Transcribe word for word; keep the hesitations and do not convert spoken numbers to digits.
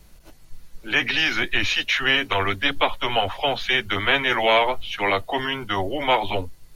L'église est située dans le département français de Maine-et-Loire, sur la commune de Roumarzon.